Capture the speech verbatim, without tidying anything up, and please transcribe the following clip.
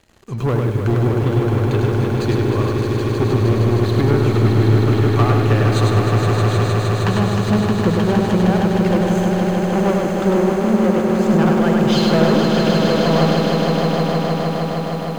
The play of the Big podcast. It's not like a show.